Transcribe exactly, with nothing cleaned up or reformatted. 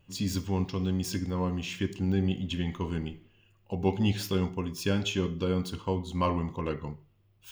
ci z włączonymi sygnałami świetlnymi i dźwiękowymi. Obok nich stoją policjanci oddający hołd zmarłym kolegom.